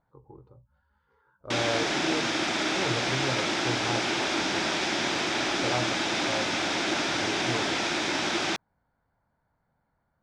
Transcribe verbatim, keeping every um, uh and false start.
какую-то. И, ну, например, кто знает, оператор